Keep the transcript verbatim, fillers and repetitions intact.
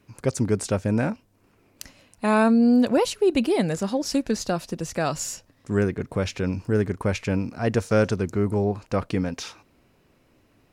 We've got some good stuff in there. Um, where should we begin? There's a whole soup of stuff to discuss. Really good question. Really good question. I defer to the Google document.